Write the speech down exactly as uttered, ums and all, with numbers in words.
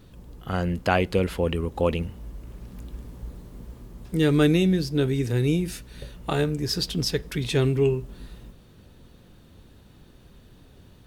and title for the recording. Yeah, my name is Naveed Hanif. I am the Assistant Secretary General